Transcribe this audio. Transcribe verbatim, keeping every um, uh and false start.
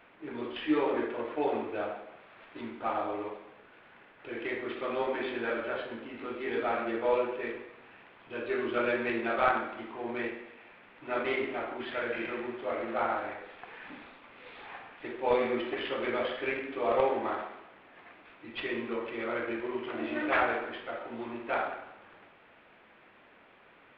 emozione profonda in Paolo, perché questo nome se l'era già sentito dire varie volte da Gerusalemme in avanti come una meta a cui sarebbe dovuto arrivare. E poi lui stesso aveva scritto a Roma dicendo che avrebbe voluto visitare questa comunità.